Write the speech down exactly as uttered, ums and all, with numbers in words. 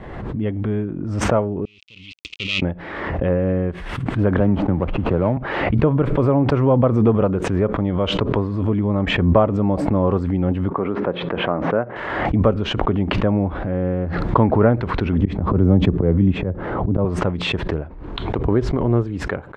jakby został sprzedany zagranicznym właścicielom. I to wbrew pozorom też była bardzo dobra decyzja, ponieważ to pozwoliło nam się bardzo mocno rozwinąć, wykorzystać te szanse i bardzo szybko dzięki temu konkurentów, którzy gdzieś na horyzoncie pojawili się, udało zostawić się w tyle. To powiedzmy o nazwiskach.